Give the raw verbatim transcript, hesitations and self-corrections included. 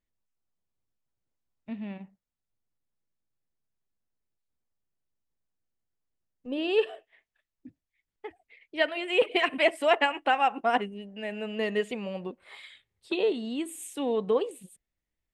Mhm. Me já não existia, a pessoa já não tava mais ne- ne- nesse mundo. Que isso? Dois?